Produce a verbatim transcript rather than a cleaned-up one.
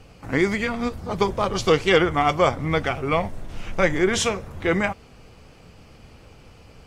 ίδιο θα το πάρω στο χέρι να δω αν είναι καλό. Θα γυρίσω και μια